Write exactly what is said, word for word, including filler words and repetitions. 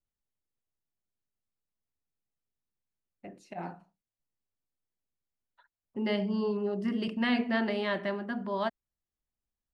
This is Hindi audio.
अच्छा। नहीं, मुझे लिखना लिखना नहीं आता है, मतलब बहुत।